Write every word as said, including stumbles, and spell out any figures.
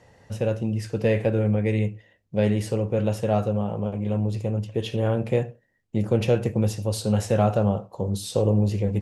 serata in discoteca dove magari vai lì solo per la serata, ma magari la musica non ti piace neanche. Il concerto è come se fosse una serata, ma con solo musica che